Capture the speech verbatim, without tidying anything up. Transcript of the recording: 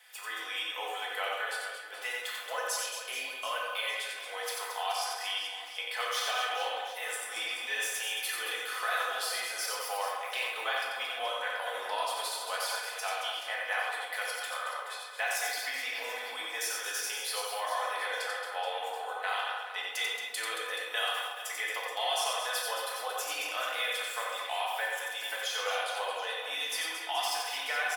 three lead over the Governors, but then twenty-eight unanswered points from Austin Peay. And Coach Scotty Walton is leading this team to an incredible season so far. Again, go back to week one, their only loss was to Western Kentucky, and that was because of turnovers. That seems to be the only weakness of this team so far. Are they going to turn the ball over or not? They didn't do it enough to get the loss on this one. twenty-eight unanswered from the offense. The defense showed out as well when it needed to. Austin Peay guys,